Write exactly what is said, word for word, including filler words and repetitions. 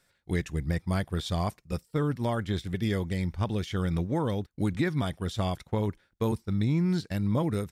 which would make Microsoft the third largest video game publisher in the world, would give Microsoft, quote, both the means and motive